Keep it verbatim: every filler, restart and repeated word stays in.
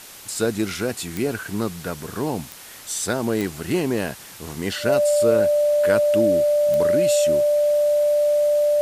содержать верх над добром, самое время вмешаться коту Брысю